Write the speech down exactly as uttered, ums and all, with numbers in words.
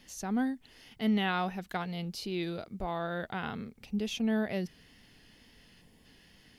summer, and now have gotten into bar um, conditioner as